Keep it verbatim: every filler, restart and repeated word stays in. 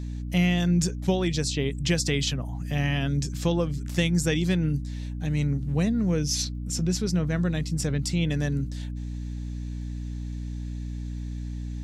and fully gesta- gestational and full of things that even, I mean, when was, so this was November nineteen seventeen, and then